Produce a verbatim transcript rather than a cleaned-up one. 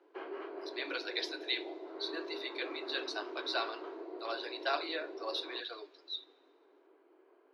Els membres d'aquesta tribu s'identifiquen mitjançant l'examen de la genitàlia de les femelles adultes.